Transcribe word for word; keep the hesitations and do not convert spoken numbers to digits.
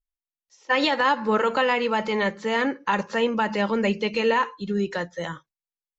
Zaila da borrokalari baten atzean artzain bat egon daitekeela irudikatzea.